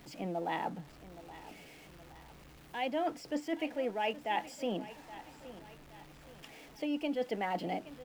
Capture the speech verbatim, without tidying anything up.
in the lab. In the lab. In the lab. I don't specifically write that scene. So you can just imagine it.